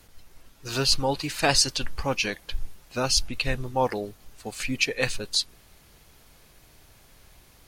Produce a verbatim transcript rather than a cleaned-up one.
This multi-faceted project thus became a model for future efforts.